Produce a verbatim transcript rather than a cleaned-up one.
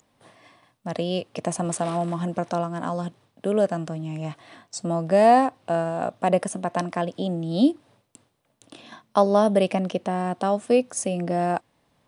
Mari kita sama-sama memohon pertolongan Allah dulu tentunya ya. Semoga uh, pada kesempatan kali ini Allah berikan kita taufik sehingga